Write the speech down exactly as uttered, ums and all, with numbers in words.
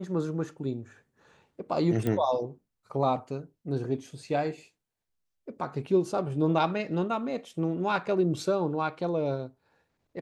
mas os masculinos. Epá, e o Uhum. pessoal relata nas redes sociais, epá, que aquilo, sabes, não dá, ma- não dá match, não, não há aquela emoção, não há aquela.